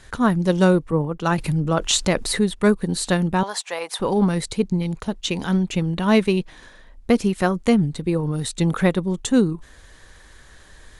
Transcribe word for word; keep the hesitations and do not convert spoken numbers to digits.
climbed the low, broad, lichen-blotched steps whose broken stone balustrades were almost hidden in clutching, untrimmed ivy, Betty felt them to be almost incredible too.